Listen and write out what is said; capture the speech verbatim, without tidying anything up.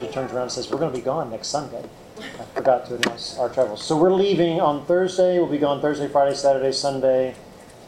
He turns around and says, we're going to be gone next Sunday. I forgot to announce our travels. So we're leaving on Thursday. We'll be gone Thursday, Friday, Saturday, Sunday.